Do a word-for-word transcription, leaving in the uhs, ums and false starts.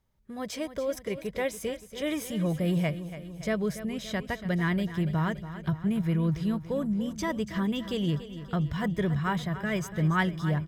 मुझे तो उस क्रिकेटर से चिढ़ सी हो गई है जब उसने शतक बनाने के बाद अपने विरोधियों को नीचा दिखाने के लिए अभद्र भाषा का इस्तेमाल किया।